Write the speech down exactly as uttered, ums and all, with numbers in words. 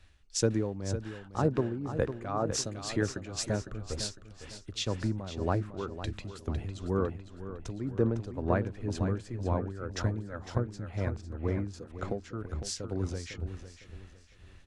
Said the old man, Said the old man I believe I that believe God that sent us here for just that purpose. It shall be my life work to teach them His word, to lead them into the light of His mercy while we are training their hearts and hands in the ways of culture and civilization.